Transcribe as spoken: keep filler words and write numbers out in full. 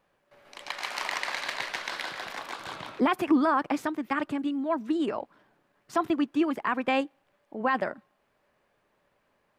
Let's take a look at something that can be more real, something we deal with every day, weather.